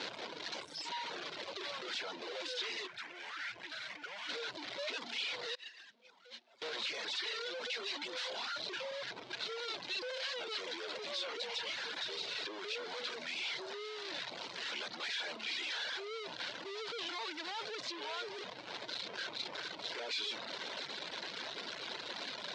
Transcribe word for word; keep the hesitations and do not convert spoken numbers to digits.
John West hit door. Give me. Better get what you're looking for. I'll give you everything, Sergeant. Do what you want with me. And let my family leave. No, you want what you want. Gracias.